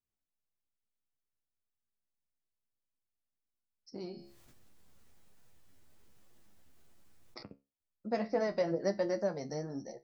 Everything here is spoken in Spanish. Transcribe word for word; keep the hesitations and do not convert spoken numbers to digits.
Sí, pero es que depende, depende también del, del-